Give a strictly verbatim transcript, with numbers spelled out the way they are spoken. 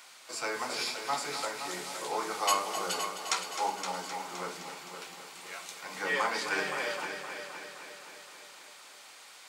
Say a massive, massive thank you for all your hard work organising the wedding and your management.